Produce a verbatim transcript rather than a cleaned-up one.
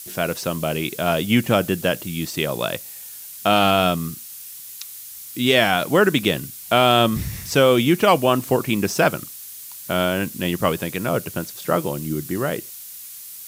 out of somebody. Uh, Utah did that to U C L A. Um, yeah, where to begin? Um, so Utah won fourteen to seven. Uh, now you're probably thinking, no, defensive struggle, and you would be right.